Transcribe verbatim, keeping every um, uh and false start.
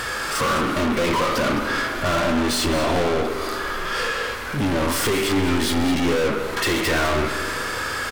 firm and bankrupt them. Uh, and this, you know, whole, you know, fake news media takedown